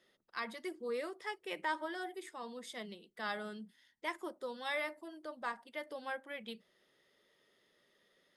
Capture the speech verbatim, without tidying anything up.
আর যদি হয়েও থাকে তাহলে আর কি সমস্যা নেই, কারণ দেখো তোমার এখন তো বাকিটা তোমার উপরে